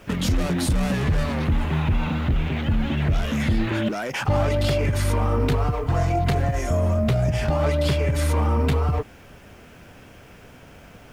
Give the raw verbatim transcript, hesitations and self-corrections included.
The drugs I own. Like, like I can't find my way day or night. I can't find my